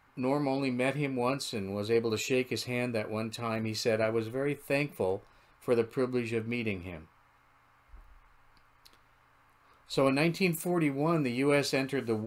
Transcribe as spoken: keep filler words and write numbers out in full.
Norm only met him once and was able to shake his hand that one time. He said, "I was very thankful for the privilege of meeting him." So in nineteen forty-one, the U S entered the